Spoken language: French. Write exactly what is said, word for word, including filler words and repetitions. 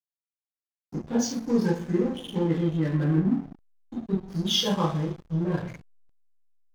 Les principaux affluents sont les rivières Malou, Petit-Petit, Chararet et Marais.